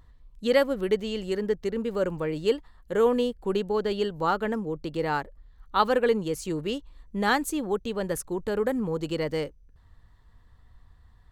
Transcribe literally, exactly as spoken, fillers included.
இரவு விடுதியில் இருந்து திரும்பி வரும் வழியில், ரோனி குடிபோதையில் வாகனம் ஓட்டுகிறார், அவர்களின் எஸ்யூவி நான்சி ஓட்டி வந்த ஸ்கூட்டருடன் மோதுகிறது.